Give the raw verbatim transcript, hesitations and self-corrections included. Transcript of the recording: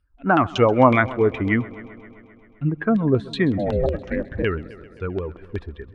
Now, sir, one last word to you." And the Colonel assumed his military appearance so well befitted him.